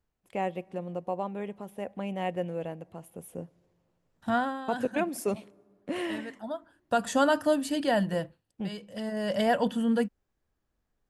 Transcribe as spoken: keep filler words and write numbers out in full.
Gel reklamında. Babam böyle pasta yapmayı nereden öğrendi pastası? Ha. Hatırlıyor musun? Evet ama bak şu an aklıma bir şey geldi. Hı. Ve, e, eğer otuzunda